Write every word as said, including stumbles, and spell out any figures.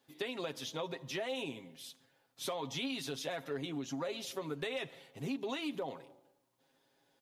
fifteen lets us know that James saw Jesus after he was raised from the dead, and he believed on him.